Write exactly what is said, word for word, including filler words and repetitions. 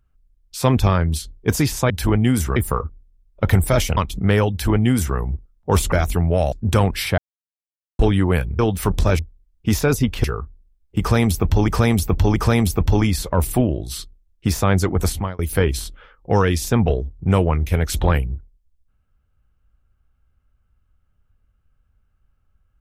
Sometimes, it's a cite to a newsrefer, a confession mailed to a newsroom, or bathroom wall. Don't shout. Pull you in. Killed for pleasure. He says he killed her. He claims the police claims the police claims the police are fools. He signs it with a smiley face, or a symbol no one can explain.